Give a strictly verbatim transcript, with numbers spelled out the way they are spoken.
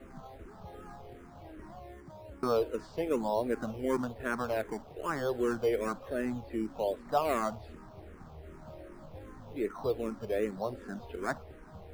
A, a sing-along at the Mormon Tabernacle Choir where they are praying to false gods, the equivalent today in one sense to rec-